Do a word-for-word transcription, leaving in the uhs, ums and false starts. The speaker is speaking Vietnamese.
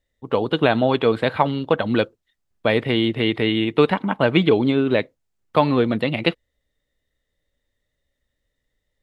vũ trụ tức là môi trường sẽ không có trọng lực. Vậy thì thì thì tôi thắc mắc là ví dụ như là con người mình chẳng hạn, cái